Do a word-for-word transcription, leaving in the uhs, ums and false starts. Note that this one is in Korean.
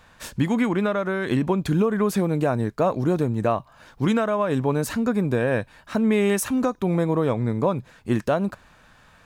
미국이 우리나라를 일본 들러리로 세우는 게 아닐까 우려됩니다. 우리나라와 일본은 상극인데 한미일 삼각동맹으로 엮는 건 일단